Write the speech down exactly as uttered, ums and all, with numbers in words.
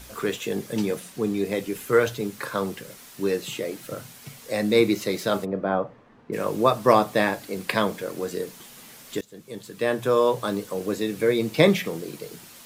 Christian, and you, when you had your first encounter with Schaeffer, and maybe say something about, you know, what brought that encounter? Was it just an incidental, or was it a very intentional meeting?